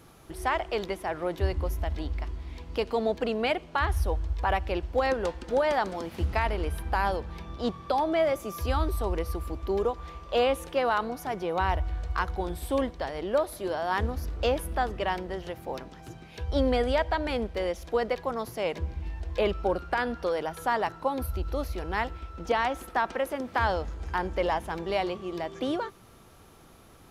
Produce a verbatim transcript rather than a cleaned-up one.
impulsar el desarrollo de Costa Rica, que como primer paso para que el pueblo pueda modificar el Estado y tome decisión sobre su futuro es que vamos a llevar a consulta de los ciudadanos estas grandes reformas. Inmediatamente después de conocer el por tanto de la Sala Constitucional, ya está presentado ante la Asamblea Legislativa